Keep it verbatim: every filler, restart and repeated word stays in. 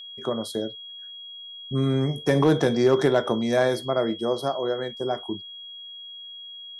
conocer. Mm, tengo entendido que la comida es maravillosa, obviamente la cultura